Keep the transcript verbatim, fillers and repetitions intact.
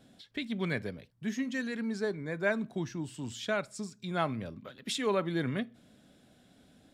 Peki bu ne demek? Düşüncelerimize neden koşulsuz, şartsız inanmayalım? Böyle bir şey olabilir mi?